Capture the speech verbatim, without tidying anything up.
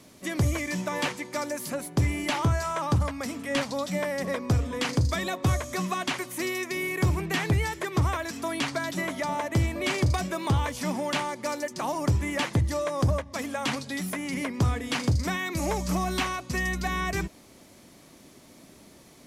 जमीर तो अजकल सस्ती आया महंगे हो गए मरले पहले पग वट सी वीर हुंदे नी अज महल तो ही पैजे यारी नी बदमाश होना गल टौर दी अज जो पहला हुंदी सी माड़ी नी मैं मुंह खोला